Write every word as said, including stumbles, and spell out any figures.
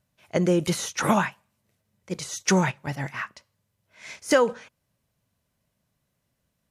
and they destroy. They destroy where they're at. So